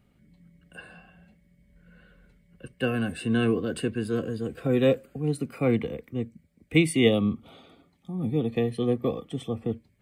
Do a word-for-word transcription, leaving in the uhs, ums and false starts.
I don't actually know what that chip is. That is that codec. Where's the codec? The P C M. Oh my god. Okay, so they've got just like a